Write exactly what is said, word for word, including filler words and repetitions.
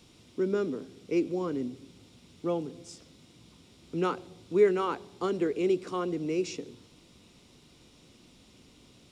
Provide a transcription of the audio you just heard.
Remember, eight one in Romans. I'm not, we are not under any condemnation.